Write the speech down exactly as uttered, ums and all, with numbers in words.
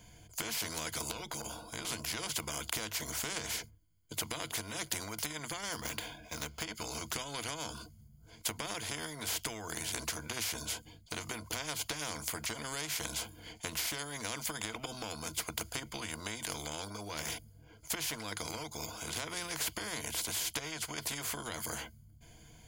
Fishing like a local isn't just about catching fish. It's about connecting with the environment and the people who call it home. It's about hearing the stories and traditions that have been passed down for generations and sharing unforgettable moments with the people you meet along the way. Fishing like a local is having an experience that stays with you forever.